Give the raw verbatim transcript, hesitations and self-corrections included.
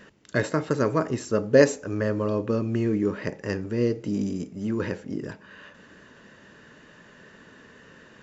I start first ah what is the best memorable meal you had and where did you have it ah